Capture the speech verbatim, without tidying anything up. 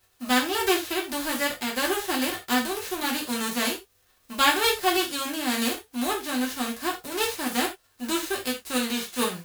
বাংলাদেশের দু হাজার এগারো সালের আদমশুমারি অনুযায়ী বারুইখালী ইউনিয়নের মোট জনসংখ্যা উনিশ হাজার দুশো একচল্লিশ জন।